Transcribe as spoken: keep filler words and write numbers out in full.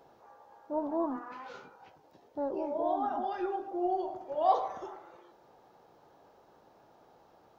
อุ้มอุ้มเอออุ้มอุ้มโอ้ยลูกกูโอ้